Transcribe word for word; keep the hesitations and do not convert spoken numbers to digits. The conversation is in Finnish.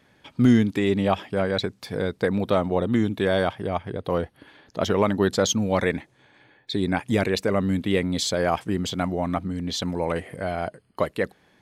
myyntiin ja, ja, ja sitten tein muutaman vuoden myyntiä ja, ja, ja toi taisi olla niin kuin itse asiassa nuorin siinä järjestelmän myyntijengissä ja viimeisenä vuonna myynnissä mulla oli ää, kaikkia